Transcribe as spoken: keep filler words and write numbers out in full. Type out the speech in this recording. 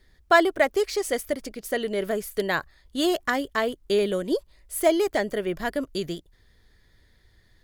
పలు ప్రత్యక్ష శస్త్రచికిత్సలు నిర్వహిస్తున్న ఏఐఐఏలోని శల్యతంత్ర విభాగం ఇది.